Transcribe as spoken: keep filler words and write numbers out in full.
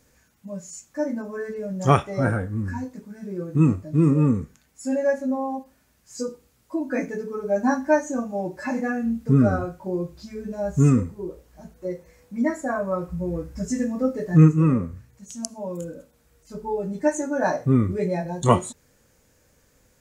もうしっかり登れるようになって、はいはい、うん、帰ってこれるようになったんですよ。うんうんうん、それがそのそ今回行ったところが何箇所も階段とか、うん、こう急なすごくあって、うん、皆さんはもう途中で戻ってたんですけど、うんうん、私はもうそこをに箇所ぐらい上に上がって、うん、